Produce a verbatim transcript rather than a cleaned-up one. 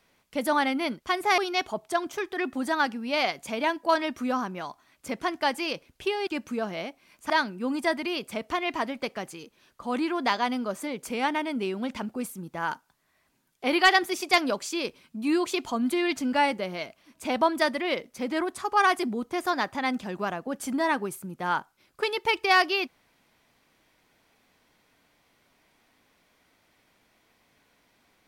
개정안에는 판사인의 법정 출두를 보장하기 위해 재량권을 부여하며 재판까지 피의에게 부여해 사장 용의자들이 재판을 받을 때까지 거리로 나가는 것을 제한하는 내용을 담고 있습니다. 에릭 아담스 시장 역시 뉴욕시 범죄율 증가에 대해 재범자들을 제대로 처벌하지 못해서 나타난 결과라고 진단하고 있습니다. 퀴니펙 대학이